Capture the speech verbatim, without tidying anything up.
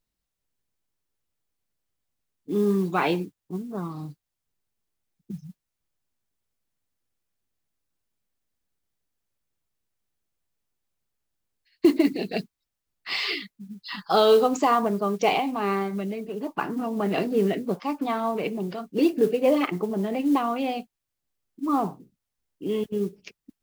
Ừm, vậy đúng rồi. Ừm. Ừ, không sao, mình còn trẻ mà, mình nên thử thách bản thân mình ở nhiều lĩnh vực khác nhau để mình có biết được cái giới hạn của mình nó đến đâu ấy em, đúng hông? Ừm.